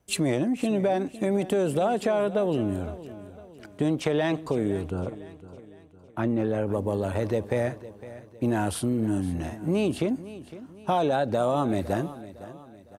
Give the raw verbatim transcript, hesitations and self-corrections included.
İçmeyelim. Şimdi ben Ümit Özdağ'a çağrıda bulunuyorum. Dün çelenk koyuyordu anneler babalar H D P binasının önüne. Niçin? Hala devam eden